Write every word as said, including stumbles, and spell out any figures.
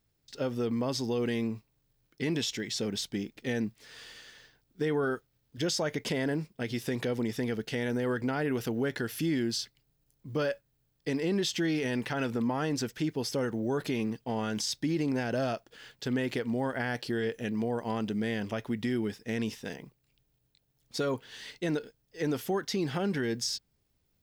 of the muzzleloading industry, so to speak. And they were just like a cannon, like you think of when you think of a cannon. They were ignited with a wick or fuse, but an industry and kind of the minds of people started working on speeding that up to make it more accurate and more on demand, like we do with anything. So in the in the fourteen hundreds,